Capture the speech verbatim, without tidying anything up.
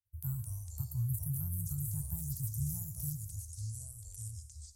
Pakollisten ravintolisää päivitysten jälkeen